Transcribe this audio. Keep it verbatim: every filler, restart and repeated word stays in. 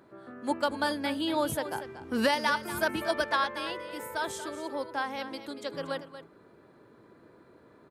मुकम्मल नहीं हो सका। वेल आप सभी को बता दें किस्सा शुरू होता है मिथुन चक्रवर्ती